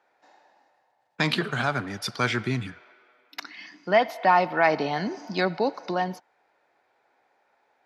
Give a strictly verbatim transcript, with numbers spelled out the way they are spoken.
Thank you for having me. It's a pleasure being here. Let's dive right in. Your book blends